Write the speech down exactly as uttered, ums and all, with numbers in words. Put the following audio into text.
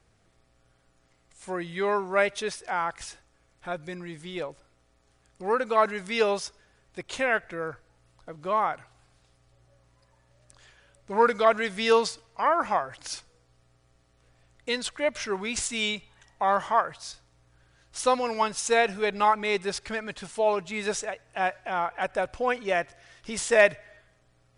For your righteous acts have been revealed. The Word of God reveals the character of God. The Word of God reveals our hearts. In Scripture, we see our hearts. Someone once said, who had not made this commitment to follow Jesus at, at, uh, at that point yet, he said,